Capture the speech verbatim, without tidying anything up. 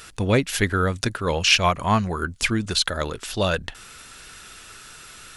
The white figure of the girl shot onward through the scarlet flood.